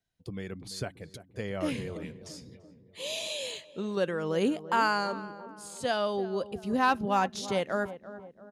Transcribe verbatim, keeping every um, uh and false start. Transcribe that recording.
Ultimatum second. They are aliens. Literally. Um, so if you have watched it, or